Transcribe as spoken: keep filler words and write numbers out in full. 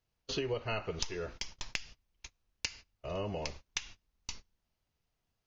see what happens here. Come on.